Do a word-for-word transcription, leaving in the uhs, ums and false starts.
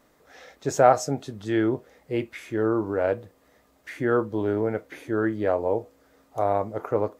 Just ask them to do a pure red, pure blue, and a pure yellow um, acrylic